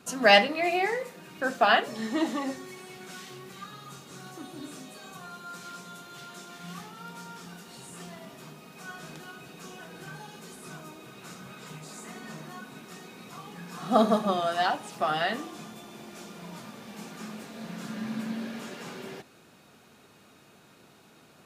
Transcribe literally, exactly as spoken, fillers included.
Some red in your hair for fun? Oh, that's fun.